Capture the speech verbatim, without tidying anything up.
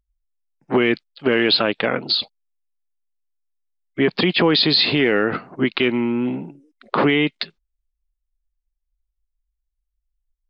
with various icons. We have three choices here. We can create